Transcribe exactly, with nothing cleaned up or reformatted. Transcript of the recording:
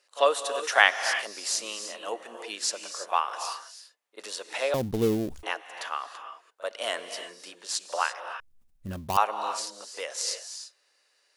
Close to the tracks can be seen an open piece of the crevasse. It is a pale blue at the top, but ends in deepest black, in a bottomless abyss.